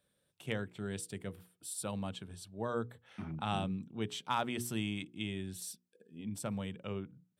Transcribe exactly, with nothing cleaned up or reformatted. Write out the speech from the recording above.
characteristic of so much of his work, mm-hmm. um, which obviously is in some way owed